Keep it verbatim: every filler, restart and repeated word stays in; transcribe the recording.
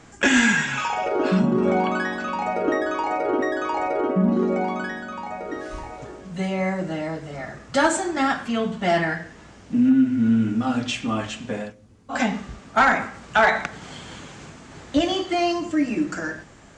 There, there, there. Doesn't that feel better? Mm-hmm. Much, much better. Okay. All right. All right. Anything for you, Kurt.